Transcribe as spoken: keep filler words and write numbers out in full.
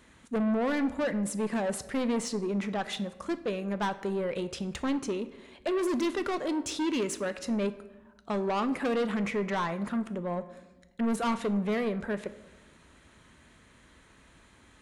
the more importance because previous to the introduction of clipping about the year eighteen twenty, it was a difficult and tedious work to make a long-coated hunter dry and comfortable, and was often very imperfect.